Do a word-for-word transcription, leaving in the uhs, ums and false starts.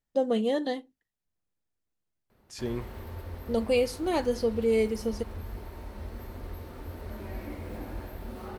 da manhã, né? Sim. Não conheço nada sobre ele, só sei.